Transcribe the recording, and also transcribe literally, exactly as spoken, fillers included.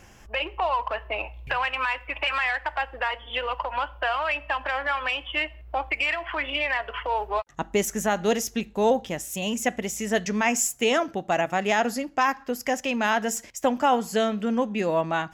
Bem pouco, assim. São animais que têm maior capacidade de locomoção, então provavelmente conseguiram fugir, né, do fogo. A pesquisadora explicou que a ciência precisa de mais tempo para avaliar os impactos que as queimadas estão causando no bioma.